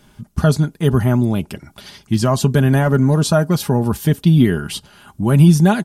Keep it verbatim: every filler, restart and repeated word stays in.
President Abraham Lincoln. He's also been an avid motorcyclist for over fifty years. When he's not